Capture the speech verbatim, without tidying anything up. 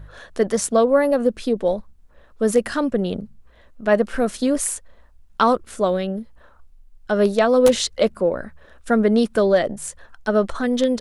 that this lowering of the pupil was accompanied by the profuse outflowing of a yellowish ichor from beneath the lids of a pungent